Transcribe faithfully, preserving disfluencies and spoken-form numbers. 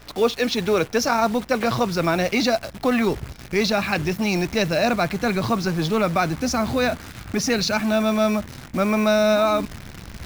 تقوش امشي دور التسعة ابوك تلقى خبزة، معناها اجا كل يوم اجا حد اثنين ثلاثة أربعة كي تلقى خبزة في جدولة بعد التسعة خويا ما يسالش احنا ما ما ما ما, ما